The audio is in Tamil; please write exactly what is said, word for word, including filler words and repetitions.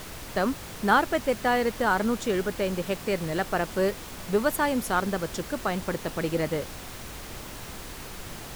மொத்தம் நாற்பத்தெட்டாயிரத்து அறுநூற்று எழுபத்தைந்து ஹெக்டேர் நிலப்பரப்பு விவசாயம் சார்ந்தவற்றுக்கு பயன்படுத்தப்படுகிறது.